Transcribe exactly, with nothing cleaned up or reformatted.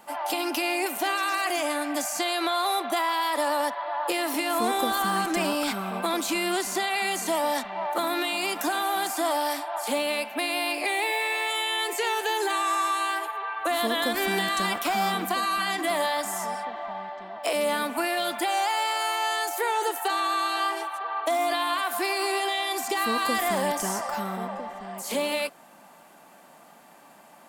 Can't keep fighting the same old battle. If you want me, won't you say so? Pull me closer, take me into the light where the night can't find us, and we'll dance through the fight. Let our feelings guide us. Take